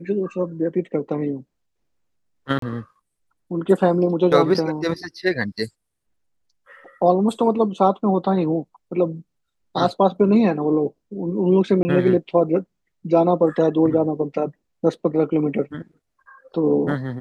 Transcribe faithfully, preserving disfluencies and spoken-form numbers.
से सब व्यतीत करता ही हूँ। हम्म उनके फैमिली मुझे चौबीस जानते हैं। घंटे में से छह घंटे? ऑलमोस्ट तो मतलब साथ में होता ही हूँ, मतलब हम्म आस पास पे नहीं है ना वो लोग, उन, उन लोग से मिलने के हम्म लिए थोड़ा ज- जाना पड़ता है, दूर हम्म जाना पड़ता है, दस पंद्रह किलोमीटर। हम्म तो हम्म हम्म